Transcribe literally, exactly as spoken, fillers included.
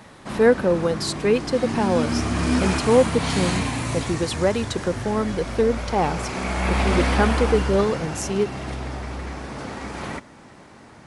Ferko went straight to the palace and told the king that he was ready to perform the third task if he would come to the hill and see it